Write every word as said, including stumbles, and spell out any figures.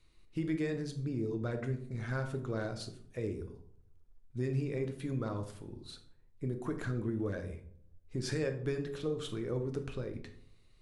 He began his meal by drinking half a glass of ale. Then he ate a few mouthfuls, in a quick, hungry way, his head bent closely over the plate.